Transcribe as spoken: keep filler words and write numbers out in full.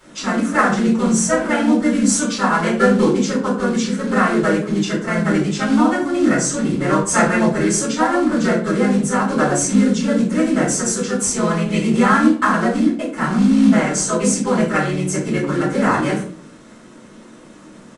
Ciali Fragili con Sanremo per il sociale dal dodici al quattordici febbraio dalle quindici e trenta alle diciannove con ingresso libero. Sanremo per il sociale è un progetto realizzato dalla sinergia di tre diverse associazioni, Meridiani, Aladdin e Canoni Inverso, e si pone tra le iniziative collaterali